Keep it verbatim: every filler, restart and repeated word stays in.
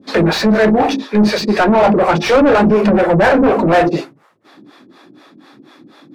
Sembra sempre gust necessitant l'aprovació de la Junta de Govern del Col·legi.